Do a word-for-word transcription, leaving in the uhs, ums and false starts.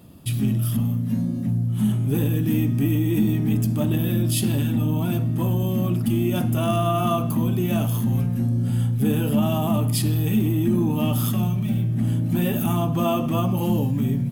בשבילך, וליבי מתפלל שלא אפול, כי אתה הכל יכול, ורק שיהיו רחמים מאבא במרומים.